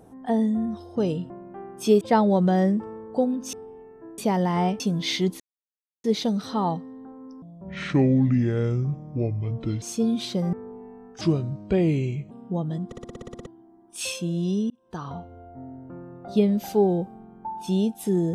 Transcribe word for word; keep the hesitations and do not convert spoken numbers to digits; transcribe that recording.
恩惠，皆让我们恭敬下来，请十字圣号收敛我们的心神，准备我们的祈祷。因父及子